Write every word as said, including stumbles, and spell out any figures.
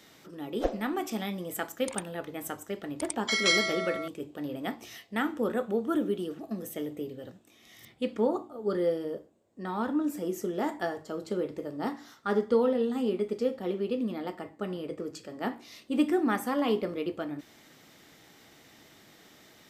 முன்னாடி நம்ம சேனலை நீங்கள் சப்ஸ்கிரைப் பண்ணலை அப்படின்னா சப்ஸ்கிரைப் பண்ணிவிட்டு பக்கத்தில் உள்ள பெல் பட்டனையும் கிளிக் பண்ணிவிடுங்க. நான் போடுற ஒவ்வொரு வீடியோவும் உங்கள் செல்லை தேடி வரும். இப்போது ஒரு நார்மல் சைஸ் உள்ள சவுச்சவை எடுத்துக்கோங்க. அது தோலெல்லாம் எடுத்துகிட்டு கழுவிட்டு நீங்கள் நல்லா கட் பண்ணி எடுத்து வச்சுக்கோங்க. இதுக்கு மசாலா ஐட்டம் ரெடி பண்ணணும்.